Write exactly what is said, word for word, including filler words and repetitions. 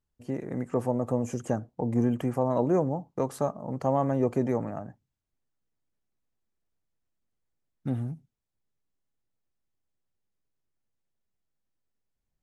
Ki mikrofonla konuşurken o gürültüyü falan alıyor mu? Yoksa onu tamamen yok ediyor mu yani? Hı hı.